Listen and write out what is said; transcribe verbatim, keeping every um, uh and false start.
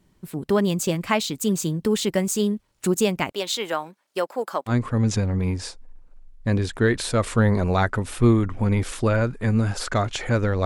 府多年前开始进行都市更新，逐渐改变市容，由库口 from his enemies, and his great suffering and lack of food when he fled in the Scotch heather